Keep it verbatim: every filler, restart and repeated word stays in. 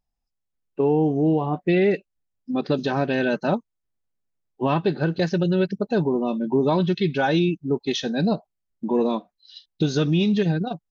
तो वो वहां पे, मतलब जहाँ रह रहा था, वहां पे घर कैसे बने हुए थे पता है? गुड़गांव में, गुड़गांव जो कि ड्राई लोकेशन है ना, गुड़गांव, तो जमीन जो है ना,